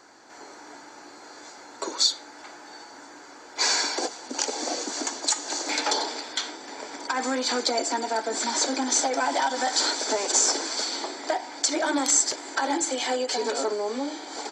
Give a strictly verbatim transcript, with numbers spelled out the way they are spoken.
Of course. I've already told Jay it's none of our business. We're going to stay right out of it. Thanks. But to be honest, I don't see how you can... Keep it from normal?